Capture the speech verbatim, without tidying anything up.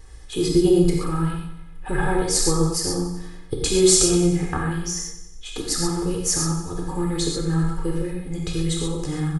She is beginning to cry. Her heart is swelled so, the tears stand in her eyes. She gives one great sob while the corners of her mouth quiver and the tears roll down.